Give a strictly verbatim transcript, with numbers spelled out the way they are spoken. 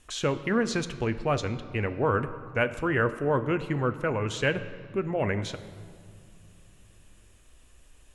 So irresistibly pleasant, in a word, that three or four good-humored fellows said, "Good morning, sir."